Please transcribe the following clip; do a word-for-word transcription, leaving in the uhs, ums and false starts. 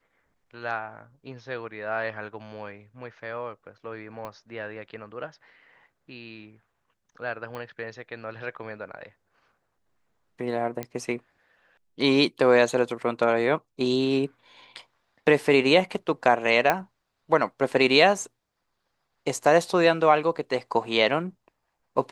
La inseguridad es algo muy, muy feo, pues lo vivimos día a día aquí en Honduras y la verdad es una experiencia que no les recomiendo a nadie. Y la verdad es que sí. Y te voy a hacer otra pregunta ahora yo. ¿Y preferirías que tu carrera, bueno, preferirías estar estudiando algo que te escogieron?